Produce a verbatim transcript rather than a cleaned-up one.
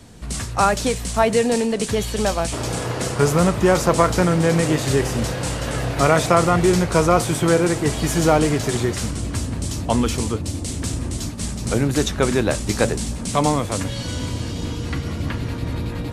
Akif, Haydar'ın önünde bir kestirme var. Hızlanıp diğer sapaktan önlerine geçeceksin. Araçlardan birini kaza süsü vererek etkisiz hale getireceksin. Anlaşıldı. Önümüze çıkabilirler. Dikkat edin. Tamam efendim.